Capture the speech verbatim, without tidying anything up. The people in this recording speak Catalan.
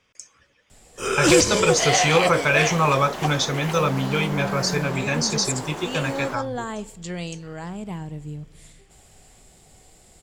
Aquesta prestació requereix un elevat coneixement de la millor i més recent evidència científica en aquest àmbit.